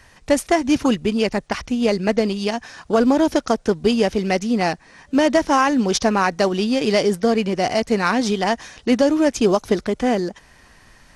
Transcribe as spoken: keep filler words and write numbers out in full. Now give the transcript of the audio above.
تستهدف البنية التحتية المدنية والمرافق الطبية في المدينة، ما دفع المجتمع الدولي إلى إصدار نداءات عاجلة لضرورة وقف القتال.